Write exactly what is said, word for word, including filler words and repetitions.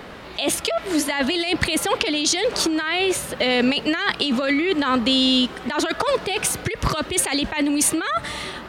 Est-ce que vous avez l'impression que les jeunes qui naissent euh, maintenant évoluent dans, des, dans un contexte plus propice à l'épanouissement